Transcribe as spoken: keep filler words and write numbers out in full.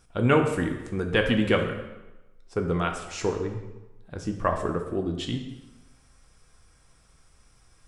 "A note for you from the deputy governor," said the master shortly, as he proffered a folded sheet.